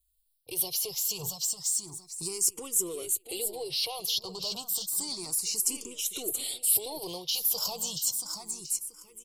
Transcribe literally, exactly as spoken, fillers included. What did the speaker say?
Изо всех сил, изо всех сил. Я использовала любой шанс, чтобы добиться цели, осуществить мечту, снова научиться ходить.